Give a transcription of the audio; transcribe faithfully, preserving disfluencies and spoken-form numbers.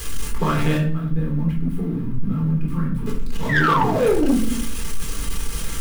I hadn't been there once before, and I went to Frankfurt.